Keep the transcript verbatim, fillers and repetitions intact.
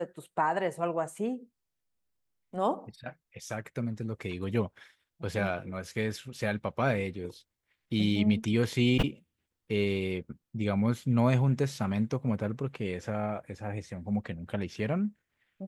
de tus padres o algo así, ¿no? Exactamente lo que digo yo. O sea, no es que es, sea el papá de ellos. Y uh-huh. mi tío sí, eh, digamos, no dejó un testamento como tal porque esa, esa gestión como que nunca la hicieron. Uh-huh.